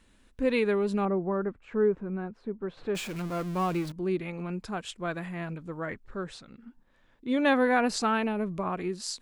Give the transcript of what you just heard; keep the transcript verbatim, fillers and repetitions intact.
Pity there was not a word of truth in that superstition about bodies bleeding when touched by the hand of the right person. You never got a sign out of bodies,